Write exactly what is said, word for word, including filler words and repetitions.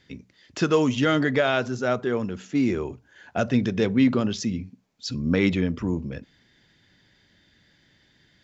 to those younger guys that's out there on the field, I think that, that we're going to see some major improvement.